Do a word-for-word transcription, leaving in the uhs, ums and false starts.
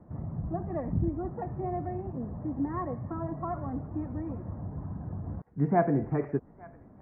Look at her. She looks like she ain't ever eaten. She's mad. It's probably heartworms. She can't breathe. This happened in Texas.